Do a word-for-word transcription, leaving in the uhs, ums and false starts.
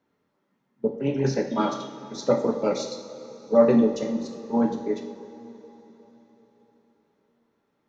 The previous headmaster, Christopher Hurst, brought in the change to co-education.